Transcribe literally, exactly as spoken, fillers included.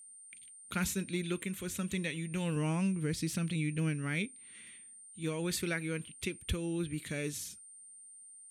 constantly looking for something that you're doing wrong versus something you're doing right. You always feel like you're on your tiptoes because